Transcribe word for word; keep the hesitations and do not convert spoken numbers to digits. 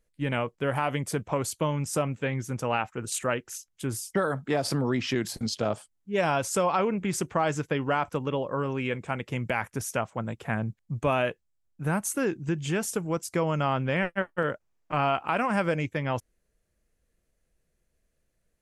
you know, they're having to postpone some things until after the strikes, which is sure. Yeah. Some reshoots and stuff. Yeah. So I wouldn't be surprised if they wrapped a little early and kind of came back to stuff when they can. But that's the, the gist of what's going on there. Uh, I don't have anything else